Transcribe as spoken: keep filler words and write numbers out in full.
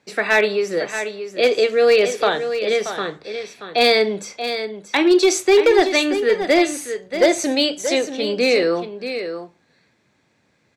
for how to use this. For how to use this. It, it really is it, fun. It, really is, it is fun. fun. It is fun. And and I mean, just think I mean, of the things that, that this, this this meat suit can do. Can do